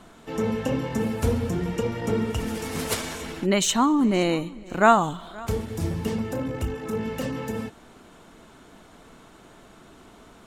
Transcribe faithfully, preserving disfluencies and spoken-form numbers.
نشان راه.